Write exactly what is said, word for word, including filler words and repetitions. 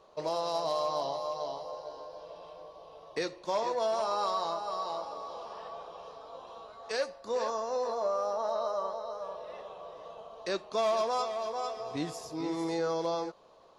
اقرأ اقرأ اقرأ باسم ربك